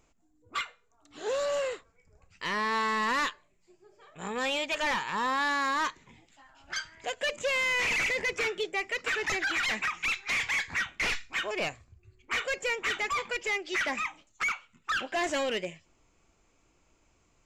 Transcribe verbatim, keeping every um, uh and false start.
あーママ言うてから、あーカカちゃんカカちゃん来た、カカちゃん来た。ほりゃ。カカちゃん来た、カカちゃん来た。お母さんおるで。